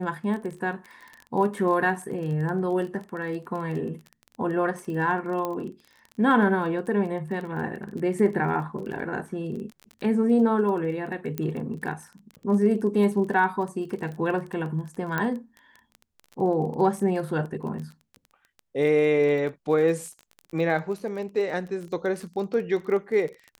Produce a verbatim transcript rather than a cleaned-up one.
Imagínate estar ocho horas eh, dando vueltas por ahí con el olor a cigarro y... No, no, no, yo terminé enferma de, de ese trabajo, la verdad, sí. Eso sí, no lo volvería a repetir en mi caso. No sé si tú tienes un trabajo así que te acuerdas que lo pasaste mal o, o has tenido suerte con eso. Eh, pues, mira, justamente antes de tocar ese punto, yo creo que